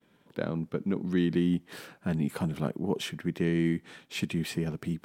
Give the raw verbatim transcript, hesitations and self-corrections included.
down, but not really. And you're kind of like, what should we do? Should you see other people?